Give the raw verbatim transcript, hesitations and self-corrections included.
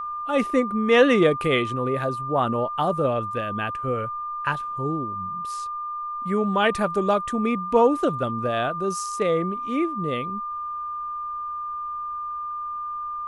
I think Millie occasionally has one or other of them at her at-homes. You might have the luck to meet both of them there the same evening.